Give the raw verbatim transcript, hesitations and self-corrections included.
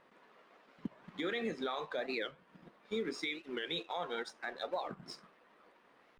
During his long career, he received many honors and awards.